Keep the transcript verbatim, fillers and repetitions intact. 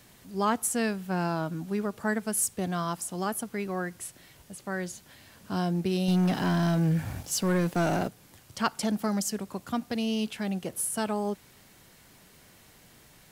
lots of, um, we were part of a spin-off, so lots of reorgs as far as um, being um, sort of a top ten pharmaceutical company, trying to get settled.